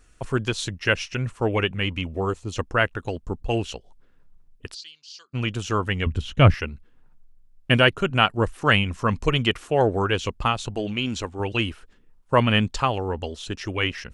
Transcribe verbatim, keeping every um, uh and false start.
offered this suggestion for what it may be worth as a practical proposal. It seems certainly deserving of discussion, and I could not refrain from putting it forward as a possible means of relief from an intolerable situation.